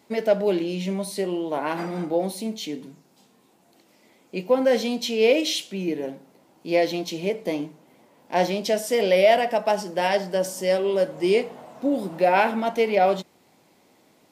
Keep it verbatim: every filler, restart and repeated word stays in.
metabolismo celular num bom sentido. E quando a gente expira e a gente retém, a gente acelera a capacidade da célula de purgar material de